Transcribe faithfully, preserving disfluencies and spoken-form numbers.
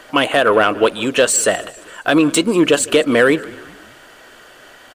my head around what you just said. I mean, didn't you just get married?